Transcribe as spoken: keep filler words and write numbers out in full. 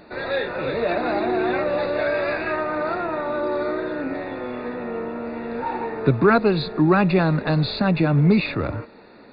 The brothers Rajan and Sajjan Mishra